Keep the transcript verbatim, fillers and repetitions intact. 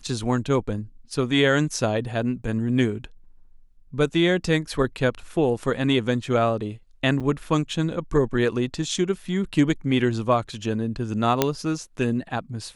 hatches weren't open, so the air inside hadn't been renewed. But the air tanks were kept full for any eventuality, and would function appropriately to shoot a few cubic meters of oxygen into the Nautilus's thin atmosphere.